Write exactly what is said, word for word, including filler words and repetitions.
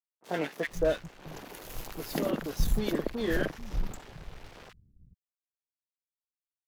Trying to fix that. Let's fill up this feeder here.